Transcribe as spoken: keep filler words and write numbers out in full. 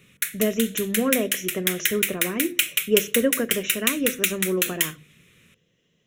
Desitjo molt èxit en el seu treball i espero que creixerà i es desenvoluparà.